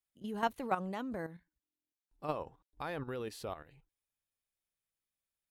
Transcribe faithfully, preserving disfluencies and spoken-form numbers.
You have the wrong number. Oh, I am really sorry.